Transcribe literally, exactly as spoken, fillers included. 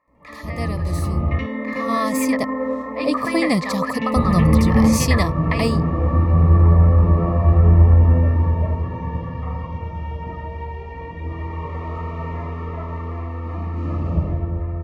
ꯊꯥꯗꯔꯕꯁꯨ ꯊꯥ ꯑꯁꯤꯗ ꯑꯩꯈꯣꯏꯅ ꯆꯥꯎꯈꯠꯄ ꯉꯝꯗ꯭ꯔꯤꯕ ꯑꯁꯤꯅ ꯑꯩ